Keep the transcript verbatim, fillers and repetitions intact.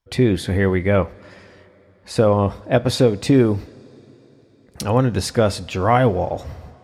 two, so here we go. So, episode two, I want to discuss drywall.